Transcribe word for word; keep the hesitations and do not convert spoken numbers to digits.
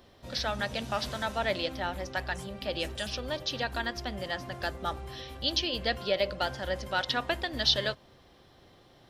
Կշարունակեն պաշտոնաբարել, եթե արհեստական հիմքեր և ճնշումներ չիրականացվեն նրանց նկատմամբ, ինչը ի դեպ երեկ բացառեց վարչապետը, նշելով